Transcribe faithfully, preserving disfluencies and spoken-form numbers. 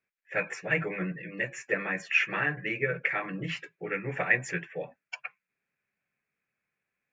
Verzweigungen im Netz der meist schmalen Wege kamen nicht oder nur vereinzelt vor.